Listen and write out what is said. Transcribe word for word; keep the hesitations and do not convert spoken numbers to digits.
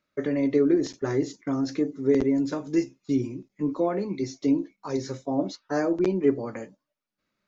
Alternatively, spliced transcript variants of this gene, encoding distinct isoforms, have been reported.